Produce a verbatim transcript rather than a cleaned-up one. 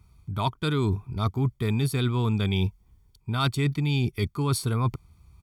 doctor నాకు tennis elbow ఉందని, నా చేతిని ఎక్కువ శ్రమ